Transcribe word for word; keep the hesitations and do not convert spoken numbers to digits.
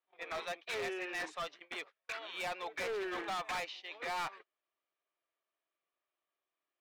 E nós aqui, essa não é só de mil. E a Nugget nunca vai chegar.